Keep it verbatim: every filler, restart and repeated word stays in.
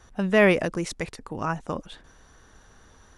A very ugly spectacle, I thought.